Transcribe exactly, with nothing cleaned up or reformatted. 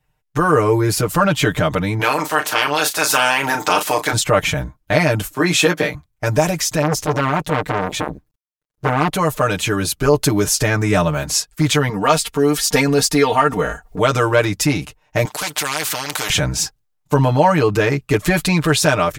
Burrow is a furniture company known for timeless design and thoughtful construction, and free shipping, and that extends to their outdoor collection. Their outdoor furniture is built to withstand the elements, featuring rust-proof stainless steel hardware, weather-ready teak, and quick-dry foam cushions. For Memorial Day, get fifteen percent off